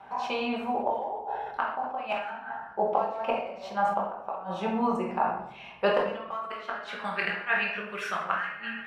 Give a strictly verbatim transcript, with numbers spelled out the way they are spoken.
ativo ou acompanhar o podcast nas plataformas de música. Eu também não posso deixar de te convidar para vir para o curso online.